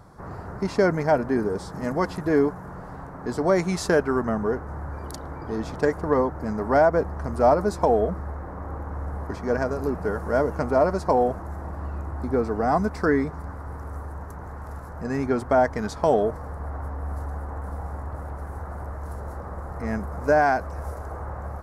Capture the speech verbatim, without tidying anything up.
he showed me how to do this. And what you do is, the way he said to remember it is, you take the rope and the rabbit comes out of his hole. Of course, you got to have that loop there. Rabbit comes out of his hole. He goes around the tree, and then he goes back in his hole. And that